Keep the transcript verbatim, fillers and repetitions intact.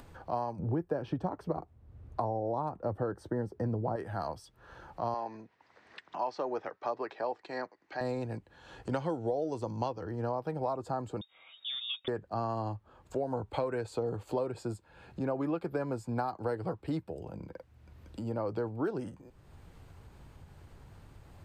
Um, with that, she talks about a lot of her experience in the White House. Um, also with her public health campaign and, you know, her role as a mother. You know, I think a lot of times when we look at uh, former POTUS or FLOTUSes, you know, we look at them as not regular people. And, you know, they're really